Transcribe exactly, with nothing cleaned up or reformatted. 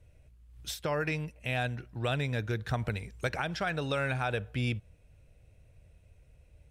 starting and running a good company. Like I'm trying to learn how to be